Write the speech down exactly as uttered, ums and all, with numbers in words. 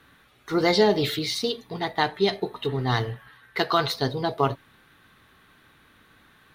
Rodeja l'edifici una tàpia octogonal que consta d'una porta